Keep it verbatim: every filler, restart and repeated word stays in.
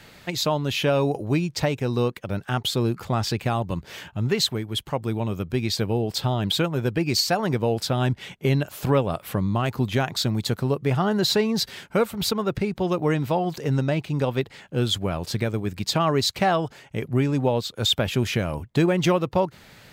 On the show, we take a look at an absolute classic album, and this week was probably one of the biggest of all time, certainly the biggest selling of all time in Thriller from Michael Jackson. We took a look behind the scenes, heard from some of the people that were involved in the making of it as well. Together with guitarist Kel, it really was a special show. Do enjoy the podcast.